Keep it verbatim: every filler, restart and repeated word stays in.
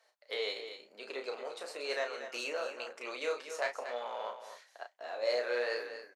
eh, yo creo que muchos se hubieran hundido, me incluyo, quizás como haber